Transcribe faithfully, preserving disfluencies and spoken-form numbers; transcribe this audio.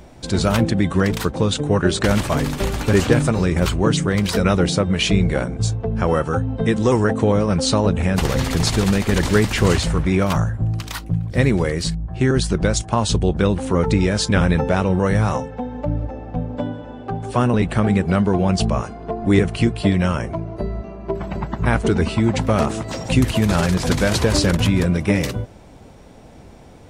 It's designed to be great for close quarters gunfight, but it definitely has worse range than other submachine guns. However, its low recoil and solid handling can still make it a great choice for B R. Anyways, here is the best possible build for a D S nine in Battle Royale. Finally coming at number one spot, we have Q Q nine. After the huge buff, Q Q nine is the best S M G in the game.